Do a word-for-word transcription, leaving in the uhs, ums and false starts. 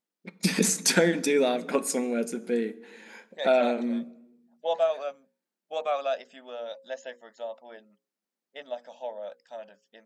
Just don't do that. I've got somewhere to be. Yeah, exactly. Um, what about um, what about like if you were, let's say for example, in in like a horror kind of in